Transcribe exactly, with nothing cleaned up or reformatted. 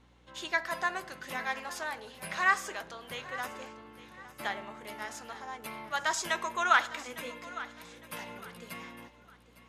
日が傾く暗がりの空にカラスが飛んでいくだけ。誰も触れないその花に私の心は惹かれていく。誰も見ていない。